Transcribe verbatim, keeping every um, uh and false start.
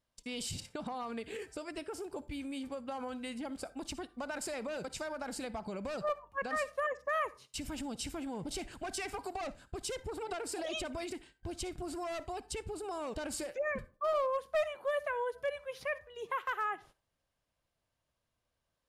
Doamne, să vede că sunt copii mici, bă, doamne, mă, ce faci? Bă, Darksele, bă, ce faci, bă, Darksele, pe acolo, bă? Dar... Ce faci, mă, ce faci, mă? Bă, ce, mă, ce ai făcut, bă? Bă, ce ai pus, mă, Darksele, aici, bă, ești... Bă, ce ai pus, mă, bă, ce ai pus, mă, Darksele? Bă, o sperii cu ăsta, o sperii cu Sharply, ha, ha, ha.